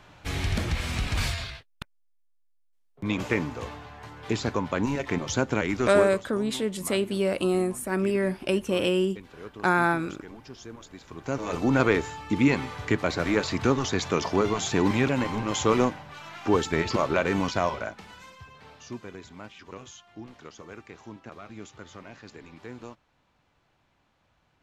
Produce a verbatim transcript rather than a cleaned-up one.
Nintendo. Esa compañía que nos ha traído uh, Carisha Jatavia and Samir, aka um, que muchos hemos disfrutado alguna vez. Y bien, ¿qué pasaría si todos estos juegos se unieran en uno solo? Pues de eso hablaremos ahora. Super Smash Bros., un crossover que junta varios personajes de Nintendo.